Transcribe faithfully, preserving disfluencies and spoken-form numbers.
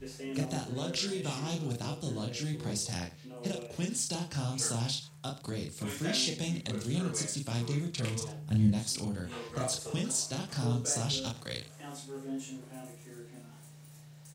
Get that luxury vibe without the luxury price tag. Hit up quince.com slash upgrade for free shipping and three hundred sixty-five day returns on your next order. That's quince.com slash upgrade. Ounce of prevention, pound of cure.